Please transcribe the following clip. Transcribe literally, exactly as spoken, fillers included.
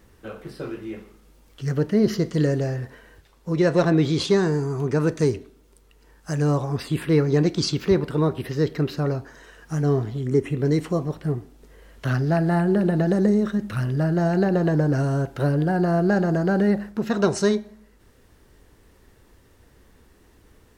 Alors, qu'est-ce que ça veut dire? Gavoter, c'était la, la... au lieu d'avoir un musicien, on gavotait. Alors, on sifflait. Il y en a qui sifflaient, autrement, qui faisaient comme ça, là. Ah non, il les filmait des fois, pourtant. Tra-la-la-la-la-la-la-la, tra-la-la-la-la-la-la, tra-la-la-la-la-la-la, pour faire danser.